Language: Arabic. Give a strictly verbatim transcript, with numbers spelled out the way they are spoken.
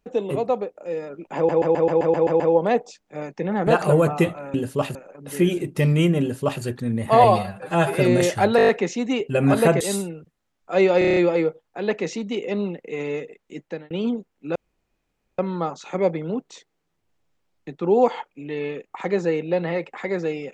الغضب آه، هو هو هو هو هو, هو مات آه، تنينها مات لا هو لما التن... اللي في لحظة آه، في التنين اللي في لحظة النهاية اه آخر آه، قال مشهد لك يا سيدي، لما قال لك خد ان ايوه ايوه ايوه ايوه قال لك يا سيدي ان آه، التنانين لما صاحبها بيموت بتروح لحاجه زي اللا نهايه، حاجه زي